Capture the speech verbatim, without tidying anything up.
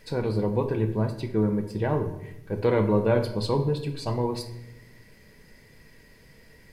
Разработали пластиковые материалы, которые обладают способностью к самовосстановлению.